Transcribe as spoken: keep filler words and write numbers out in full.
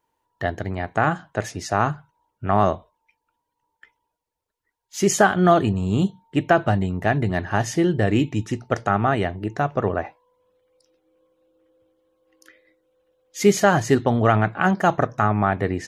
Dan ternyata tersisa nol. Sisa nol ini kita bandingkan dengan hasil dari digit pertama yang kita peroleh. Sisa hasil pengurangan angka pertama dari